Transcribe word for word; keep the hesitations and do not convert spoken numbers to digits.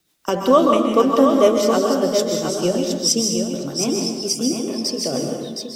Actualment compta amb deu sales d'exposicions, cinc permanents i cinc transitòries.